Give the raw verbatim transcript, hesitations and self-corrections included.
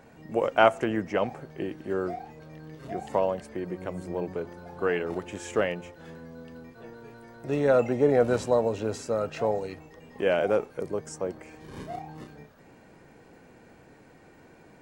After you jump, it, your, your falling speed becomes a little bit greater, which is strange. The uh, beginning of this level is just uh, trolly. Yeah, that, it looks like